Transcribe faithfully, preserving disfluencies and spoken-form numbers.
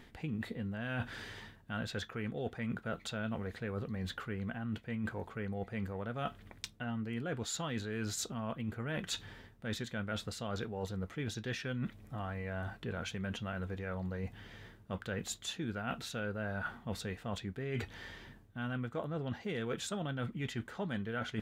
pink in there, and it says cream or pink, but uh, not really clear whether it means cream and pink or cream or pink or whatever. And the label sizes are incorrect. Basically, it's going back to the size it was in the previous edition. I uh, did actually mention that in the video on the updates to that, so they're obviously far too big. And then we've got another one here, which someone in a YouTube comment did actually